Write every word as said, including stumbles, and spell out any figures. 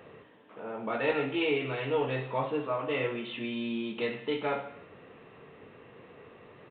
Uh, but then again, I know there's courses out there which we can take up